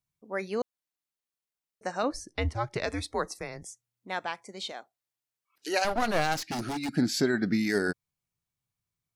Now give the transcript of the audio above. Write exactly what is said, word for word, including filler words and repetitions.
where you the host and talk to other sports fans. Now back to the show. Yeah, I wanted to ask you who you consider to be your